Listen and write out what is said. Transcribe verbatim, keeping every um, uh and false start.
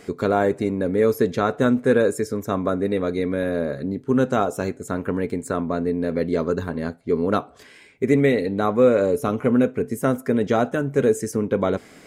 දුකලා ඉතින් මේ ඔස්සේ ජාත්‍යන්තර සිසුන් සම්බන්ධයෙන් ඒ වගේම නිපුණතා සහිත සංක්‍රමණයකින් සම්බන්ධයෙන් වැඩි අවධානයක් යොමු වුණා. ඉතින් මේ නව සංක්‍රමණ ප්‍රතිසංස්කරණ ජාත්‍යන්තර සිසුන්ට බල